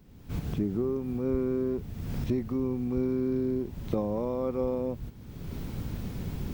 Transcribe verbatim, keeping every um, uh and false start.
지금은 지금은 따라